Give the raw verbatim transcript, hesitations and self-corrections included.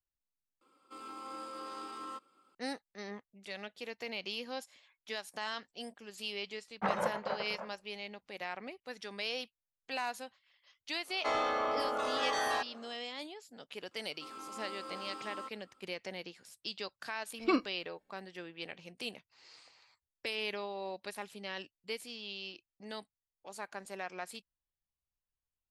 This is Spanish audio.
Mm, mm, yo no quiero tener hijos. Yo hasta, inclusive, yo estoy pensando es más bien en operarme. Pues yo me di plazo. Yo desde los diecinueve años no quiero tener hijos. O sea, yo tenía claro que no quería tener hijos. Y yo casi me opero cuando yo vivía en Argentina. Pero pues al final decidí no, o sea, cancelar la cita